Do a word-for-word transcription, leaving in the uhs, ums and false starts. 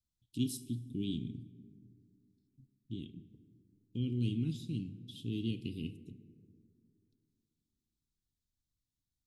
Krispy Kreme. Bien. Por la imagen, yo diría que es este.